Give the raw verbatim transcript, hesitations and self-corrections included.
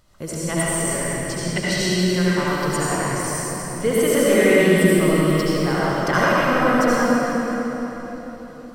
is necessary to achieve your health desires. This is a very easy moment to develop. Diet programs are